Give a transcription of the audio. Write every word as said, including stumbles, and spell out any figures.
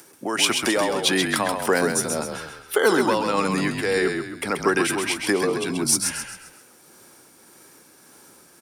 worship theology conference, and a fairly well-known in the U K, kind of British theologian was